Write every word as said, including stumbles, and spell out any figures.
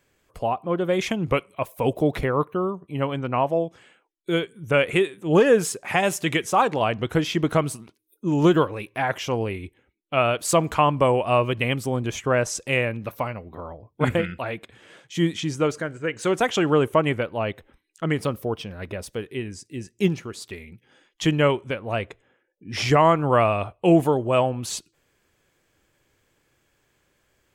plot motivation, but a focal character, you know, in the novel. Uh, the his, Liz has to get sidelined because she becomes literally actually uh, some combo of a damsel in distress and the final girl, right? Mm-hmm. Like she she's those kinds of things. So it's actually really funny that, like, I mean, it's unfortunate, I guess, but it is is interesting to note that, like, genre overwhelms